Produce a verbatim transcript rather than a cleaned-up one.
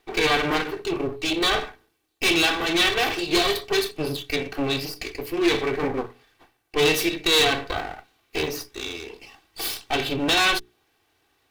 que armarte tu rutina en la mañana y ya después, pues, que como dices, que, que fluya. Por ejemplo, puedes irte hasta, este, al gimnasio,